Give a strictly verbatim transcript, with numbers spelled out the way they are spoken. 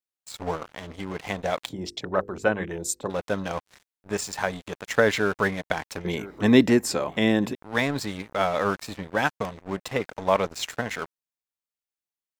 were, and he would hand out keys to representatives to let them know, this is how you get the treasure, bring it back to me. And they did so. And Ramsay, uh, or excuse me, Rathbone would take a lot of this treasure.